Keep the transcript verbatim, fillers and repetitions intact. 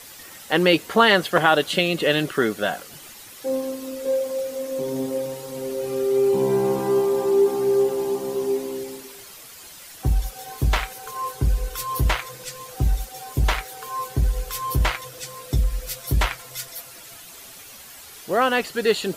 and make plans for how to change and improve that. We're on Expedition